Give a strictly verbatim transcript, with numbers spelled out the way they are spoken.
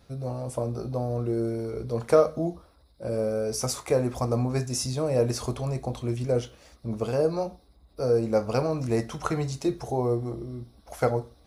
dans, enfin, dans le, dans le cas où euh, Sasuke allait prendre la mauvaise décision et allait se retourner contre le village. Donc vraiment, euh, il a vraiment, il avait tout prémédité pour, euh, pour faire